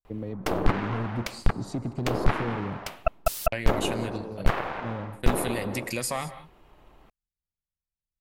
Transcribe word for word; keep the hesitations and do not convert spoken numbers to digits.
لما يبقى يديك السيتي كده صفر يعني. ايوه عشان الفلفل هيديك لسعة